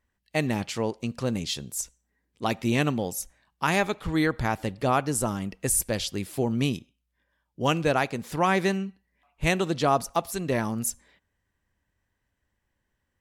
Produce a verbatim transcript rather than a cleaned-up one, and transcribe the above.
and natural inclinations. Like the animals, I have a career path that God designed especially for me. One that I can thrive in, handle the job's ups and downs,